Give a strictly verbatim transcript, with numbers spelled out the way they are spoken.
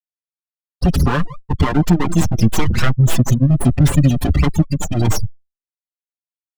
Toutefois, aucun automatisme du tiers grave ne se limite aux possibilités pratiques d'exploration.